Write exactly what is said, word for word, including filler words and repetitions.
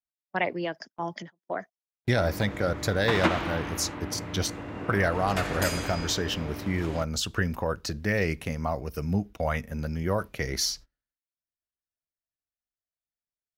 what I, we all can hope for. Yeah, I think uh, today I don't know, it's it's just pretty ironic we're having a conversation with you when the Supreme Court today came out with a moot point in the New York case.